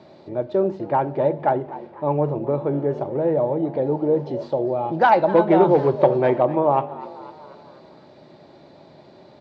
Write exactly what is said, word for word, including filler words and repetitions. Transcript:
然後將時間計一計，啊我同佢去嘅時候咧，又可以計到幾多節數啊？而家係咁樣㗎。嗰幾多個活動係咁啊嘛。